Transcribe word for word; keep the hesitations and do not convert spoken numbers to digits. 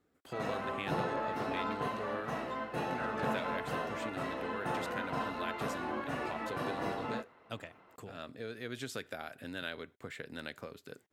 pull on the handle of a manual door opener without actually pushing on the door. It just kind of unlatches and, and pops open a little bit. Okay, cool. Um, it, it was just like that, and then I would push it, and then I closed it.